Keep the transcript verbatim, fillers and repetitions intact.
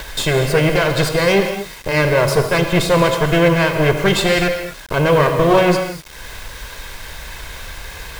And so you guys just gave, and uh, so thank you so much for doing that. We appreciate it. I know our boys